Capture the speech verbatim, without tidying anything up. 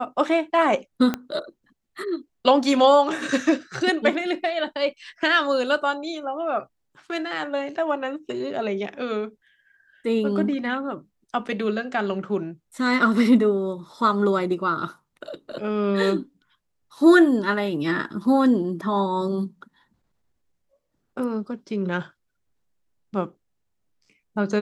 โอเคได้ลงกี่โมง ขึ้นไปเรื่อยๆเลยห้าหมื่นแล้วตอนนี้เราก็แบบไม่น่าเลยถ้าวันนั้นซื้ออะไรเงี้ยเออจริงมันก็ดีนะแบบเอาไปดูเรื่องการลงทุนใช่เอาไปดูความรวยดีกว่าเออหุ้นอะไรอย่างเงี้ยหุ้นทองเออก็จริงนะแบบเราจะ